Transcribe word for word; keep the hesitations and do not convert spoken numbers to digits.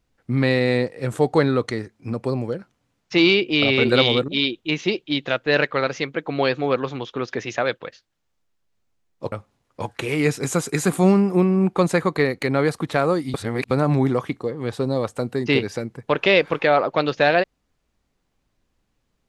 Me enfoco en lo que no puedo mover Sí, para y, aprender a y, moverlo. y, y sí, y trate de recordar siempre cómo es mover los músculos que sí sabe, pues. Ok, ok, es- esas- ese fue un, un consejo que, que no había escuchado y se me suena muy lógico, ¿eh? Me suena bastante Sí. interesante. ¿Por qué? Porque ahora, cuando usted haga